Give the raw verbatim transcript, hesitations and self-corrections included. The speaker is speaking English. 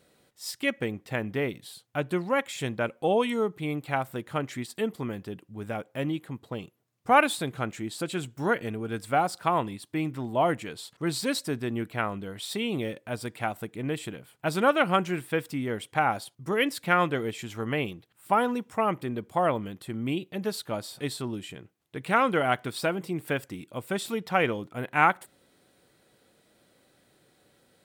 Skipping ten days, a direction that all European Catholic countries implemented without any complaint. Protestant countries such as Britain, with its vast colonies being the largest, resisted the new calendar, seeing it as a Catholic initiative. As another one hundred fifty years passed, Britain's calendar issues remained, finally prompting the Parliament to meet and discuss a solution. The Calendar Act of seventeen fifty, officially titled An Act